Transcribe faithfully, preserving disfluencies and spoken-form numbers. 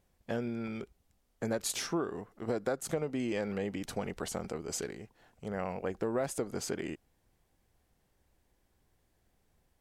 And and that's true, but that's going to be in maybe twenty percent of the city. You know, like the rest of the city,